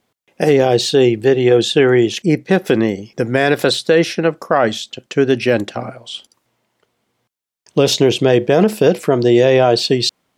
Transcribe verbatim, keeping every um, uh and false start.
A I C video series Epiphany, the Manifestation of Christ to the Gentiles. Listeners may benefit from the A I C